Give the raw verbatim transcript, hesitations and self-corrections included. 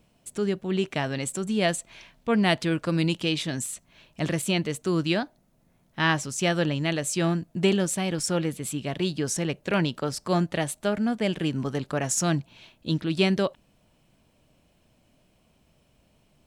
Estudio publicado en estos días por Nature Communications. El reciente estudio ha asociado la inhalación de los aerosoles de cigarrillos electrónicos con trastorno del ritmo del corazón, incluyendo